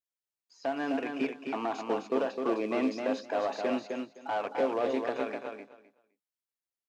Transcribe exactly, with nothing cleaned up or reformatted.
S'han enriquit amb escultures provinents d'excavacions arqueològiques al Gueto.